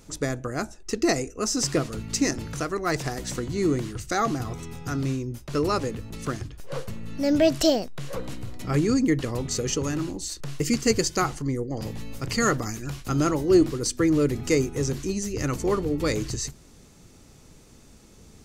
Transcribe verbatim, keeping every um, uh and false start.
Bad breath. Today, let's discover ten clever life hacks for you and your foul-mouthed, I mean, beloved friend. Number ten. Are you and your dog social animals? If you take a stop from your walk, a carabiner, a metal loop with a spring-loaded gate is an easy and affordable way to